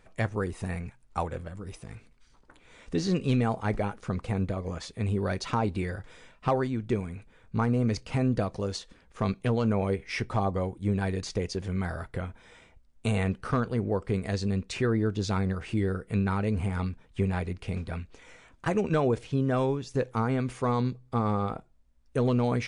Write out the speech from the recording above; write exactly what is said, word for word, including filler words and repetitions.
everything out of everything. This is an email I got from Ken Douglas, and he writes, "Hi, dear. How are you doing? My name is Ken Douglas from Illinois, Chicago, United States of America, and currently working as an interior designer here in Nottingham, United Kingdom." I don't know if he knows that I am from uh, Illinois,